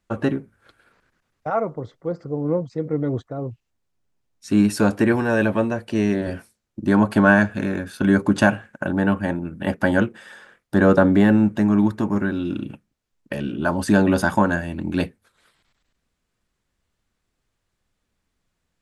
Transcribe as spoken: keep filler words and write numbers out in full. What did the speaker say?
Stereo. Claro, por supuesto, como no, siempre me ha gustado. Sí, Soda Stereo es una de las bandas que, digamos que más he solido escuchar, al menos en español, pero también tengo el gusto por el, el- la música anglosajona en inglés.